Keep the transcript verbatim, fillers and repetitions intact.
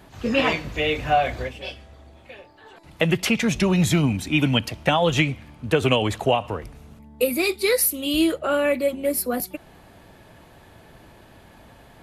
Give me a hug. Big hug, Risha. And the teachers doing Zooms, even when technology doesn't always cooperate. Is it just me, or did Miss Westbrook